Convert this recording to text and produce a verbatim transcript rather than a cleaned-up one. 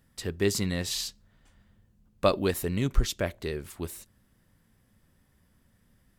to busyness, but with a new perspective, with